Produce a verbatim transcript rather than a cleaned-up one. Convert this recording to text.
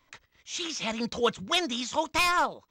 She's heading towards Wendy's hotel.